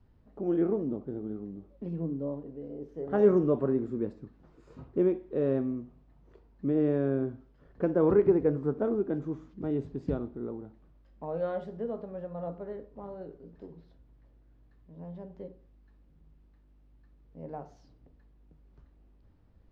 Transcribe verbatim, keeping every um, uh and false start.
Come l'irrundo? Che è l'irrundo? L'irrundo. Se... Ah, l'irrundo, per dir que subiaste. E me, eh, me canta vorrei de cançons de tal o de cançons mai especials per Laura? Oh, jo no sé de tot, més m'agrada per el tu. J'en chanté. Hélas.